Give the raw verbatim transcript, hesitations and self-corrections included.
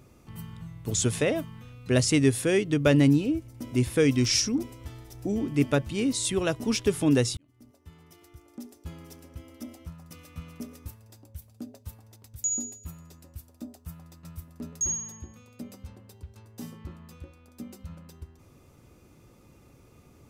Pour ce faire, placez des feuilles de bananier, des feuilles de chou ou des papiers sur la couche de fondation.